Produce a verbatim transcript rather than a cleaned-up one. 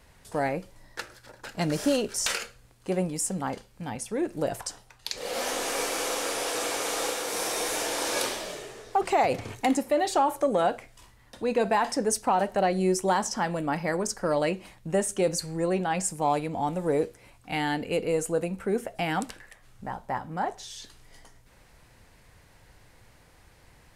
spray, and the heat giving you some nice, nice root lift. Okay, and to finish off the look, we go back to this product that I used last time when my hair was curly. This gives really nice volume on the root, and it is Living Proof Amp, about that much.